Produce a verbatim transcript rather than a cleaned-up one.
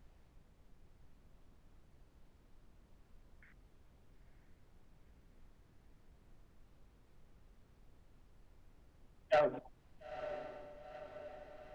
क्या